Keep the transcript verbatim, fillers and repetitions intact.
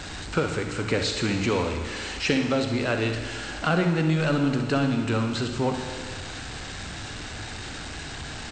perfect for guests to enjoy. Shane Busby added, adding the new element of dining domes has brought